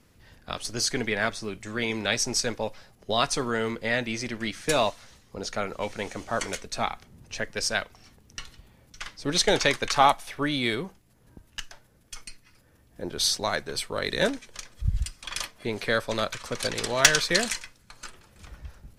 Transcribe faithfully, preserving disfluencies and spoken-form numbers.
Uh, so this is going to be an absolute dream, nice and simple, lots of room, and easy to refill when it's got an opening compartment at the top. Check this out. So we're just going to take the top three U and just slide this right in, being careful not to clip any wires here.